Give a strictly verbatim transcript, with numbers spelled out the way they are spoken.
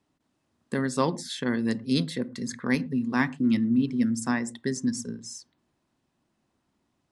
The results show that Egypt is greatly lacking in medium-sized businesses.